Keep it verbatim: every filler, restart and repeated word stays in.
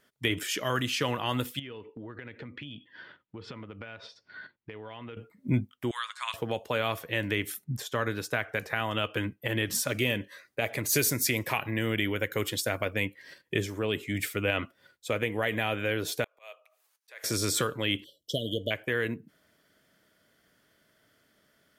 they've already shown on the field, we're going to compete with some of the best. They were on the door of the college football playoff, and they've started to stack that talent up. And, and it's, again, that consistency and continuity with a coaching staff, I think, is really huge for them. So I think right now there's a step up. Texas is certainly trying to get back there. And